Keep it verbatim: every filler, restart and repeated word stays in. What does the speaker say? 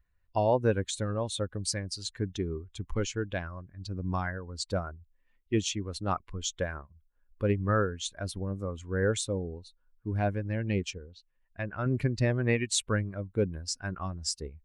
All that external circumstances could do to push her down into the mire was done, yet she was not pushed down, but emerged as one of those rare souls who have in their natures an uncontaminated spring of goodness and honesty.